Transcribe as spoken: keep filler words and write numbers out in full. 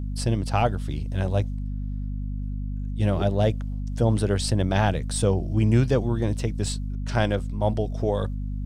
cinematography, and I like, you know, I like films that are cinematic. So we knew that we were going to take this kind of mumblecore